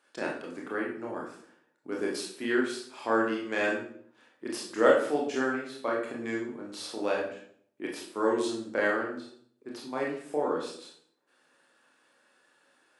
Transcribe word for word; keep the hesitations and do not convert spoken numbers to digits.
tent of the great North, with its fierce, hardy men, its dreadful journeys by canoe and sledge, its frozen barrens, its mighty forests.